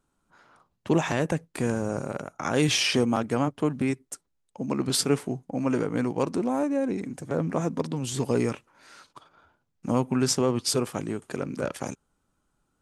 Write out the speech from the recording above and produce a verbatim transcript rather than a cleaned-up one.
طول حياتك آه، عايش مع الجماعة بتوع البيت، هم اللي بيصرفوا، هم اللي بيعملوا برضه. لا عادي يعني، انت فاهم، الواحد برضه مش صغير ان هو يكون لسه بقى بيتصرف عليه والكلام ده.